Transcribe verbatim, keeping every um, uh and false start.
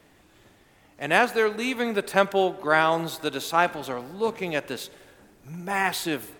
And as they're leaving the temple grounds, the disciples are looking at this massive